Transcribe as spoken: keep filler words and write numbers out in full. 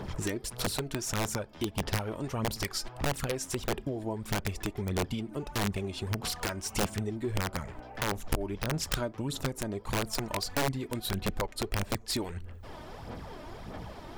Selbst zu Synthesizer, E-Gitarre und Drumsticks. Er fräst sich mit ohrwurmfertig dicken Melodien und eingängigen Hooks ganz tief in den Gehörgang. Auf Polydance treibt Roosevelt seine Kreuzung aus Indie und Synthie-Pop zur Perfektion.